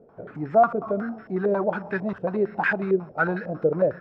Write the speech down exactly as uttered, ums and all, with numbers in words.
إضافة إلى واحد وثلاثين خلية تحرير على الإنترنت.